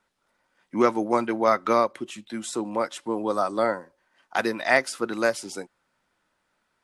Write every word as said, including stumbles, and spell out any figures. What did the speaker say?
You ever wonder why God put you through so much? When will I learn? I didn't ask for the lessons and